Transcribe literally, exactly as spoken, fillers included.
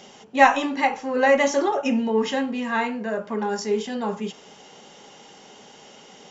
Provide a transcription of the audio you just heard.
Yeah, impactful. Like there's a lot of emotion behind the pronunciation of each